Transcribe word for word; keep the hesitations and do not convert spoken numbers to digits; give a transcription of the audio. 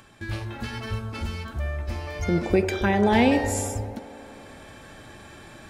Some quick highlights.